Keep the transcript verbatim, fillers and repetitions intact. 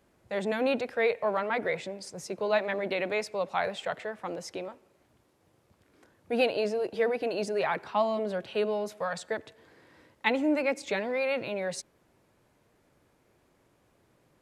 There's no need to create or run migrations. The SQLite memory database will apply the structure from the schema. We can easily, here we can easily add columns or tables for our script. Anything that gets generated in your